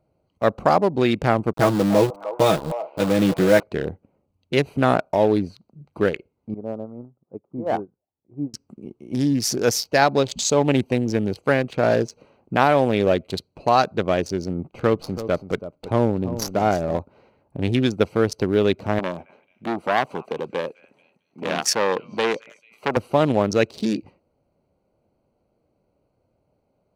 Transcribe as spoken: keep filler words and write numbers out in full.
are probably pound for pound the most fun of any director, if not always great. You know what I mean? Like he's yeah. a, he's he's established so many things in this franchise, not only like just plot devices and tropes and stuff, but tone and style. I mean, he was the first to really kind of goof off with it a bit. Yeah. And so they, for the fun ones, like he.